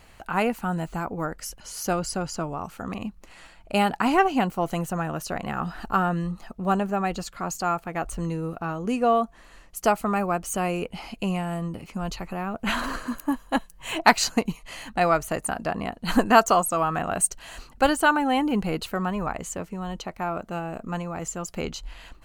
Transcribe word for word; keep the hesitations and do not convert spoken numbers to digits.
I have found that that works so, so, so well for me. And I have a handful of things on my list right now. Um, one of them I just crossed off. I got some new uh, legal stuff from my website. And if you want to check it out, actually, my website's not done yet. That's also on my list. But it's on my landing page for MoneyWise. So if you want to check out the MoneyWise sales page,